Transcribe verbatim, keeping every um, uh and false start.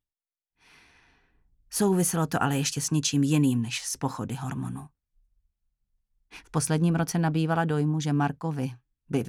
Souviselo to ale ještě s něčím jiným než s pochody hormonů. V posledním roce nabývala dojmu, že Markovi by